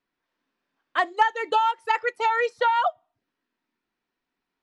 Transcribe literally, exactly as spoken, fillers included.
Another dog secretary show?